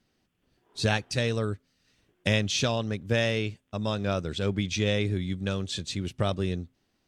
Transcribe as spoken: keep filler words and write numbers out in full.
Zach Taylor and Sean McVay, among others. O B J, who you've known since he was probably in